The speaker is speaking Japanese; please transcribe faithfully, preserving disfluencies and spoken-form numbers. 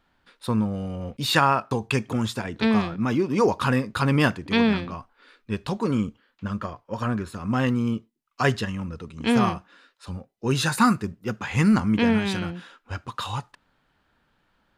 その医者と結婚したいとうか、ん。まあ、要要は金、金目当てってういうことやんん。か。で、特になんかわからんけどさ、前に愛ちゃん読んだ時にうん。さ、そのお医者さんってやっぱ変なんみうたいな話したら、ん。やっぱ変わって